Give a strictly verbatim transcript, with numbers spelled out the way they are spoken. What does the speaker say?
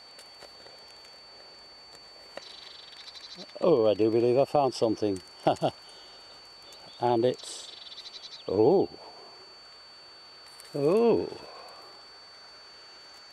Oh, I do believe I found something. And it's... Oh! Oh!